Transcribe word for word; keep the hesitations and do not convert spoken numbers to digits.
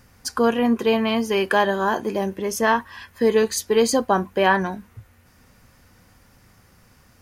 Además corren trenes de carga de la empresa Ferroexpreso Pampeano.